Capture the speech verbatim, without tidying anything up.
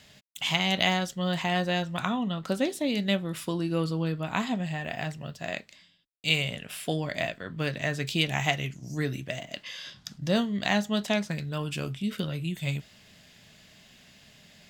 Had asthma, has asthma. I don't know, because they say it never fully goes away, but I haven't had an asthma attack in forever. But as a kid, I had it really bad. Them asthma attacks ain't no joke. You feel like you can't